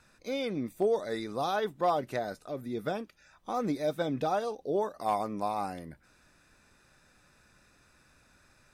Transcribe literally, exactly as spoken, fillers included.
in for a live broadcast of the event on the F M dial or online.